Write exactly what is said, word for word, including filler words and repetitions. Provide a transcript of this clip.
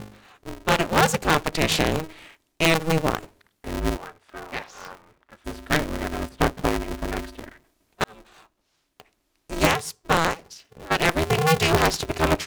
But it was a competition, and we won. And we won. So, yes. Um, this is great. We're going to start planning for next year. Um, yes, but not everything we do has to become a